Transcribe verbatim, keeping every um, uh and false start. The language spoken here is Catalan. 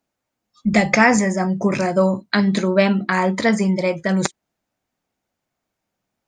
De cases amb corredor en trobem a altres indrets de l'Hospitalet.